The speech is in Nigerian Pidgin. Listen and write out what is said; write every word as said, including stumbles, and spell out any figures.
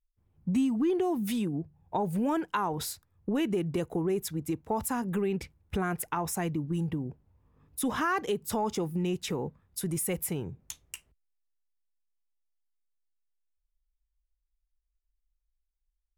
The window view of one house wey dey decorate with a porter-greened plant outside the window to add a touch of nature to the setting.